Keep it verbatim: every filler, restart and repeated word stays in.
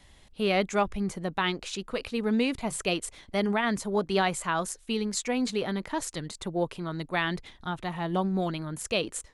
Here, dropping to the bank, she quickly removed her skates, then ran toward the ice house, feeling strangely unaccustomed to walking on the ground after her long morning on skates.